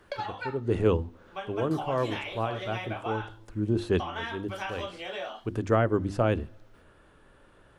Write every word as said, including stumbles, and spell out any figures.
at the foot of the hill, the one car which plied back and forth through the city was in its place, with the driver beside it.